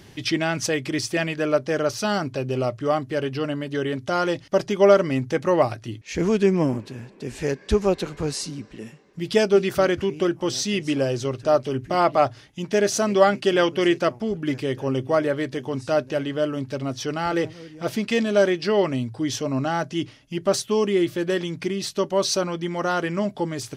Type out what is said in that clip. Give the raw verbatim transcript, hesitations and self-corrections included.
Vicinanza ai cristiani della Terra Santa e della più ampia regione medio orientale particolarmente provati. Je vous demande de faire tout votre possible. Vi chiedo di fare tutto il possibile, ha esortato il Papa, interessando anche le autorità pubbliche con le quali avete contatti a livello internazionale, affinché nella regione in cui sono nati i pastori e i fedeli in Cristo possano dimorare non come stranieri,